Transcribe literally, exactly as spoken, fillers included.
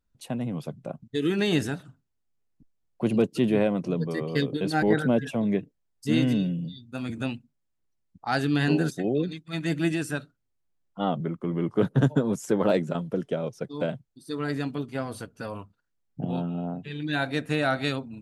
अच्छा नहीं हो सकता। जरूरी नहीं है सर। कुछ बच्चे जो है मतलब बच्चे खेल कूद में आगे स्पोर्ट्स में रहते हैं। अच्छे होंगे। जी जी हम्म। एकदम एकदम। आज तो महेंद्र सिंह वो, धोनी को ही देख लीजिए सर। हाँ बिल्कुल बिल्कुल। वो उससे बड़ा एग्जाम्पल क्या हो तो सकता है। उससे बड़ा एग्जाम्पल क्या हो सकता है। और वो हाँ। खेल में आगे थे, आगे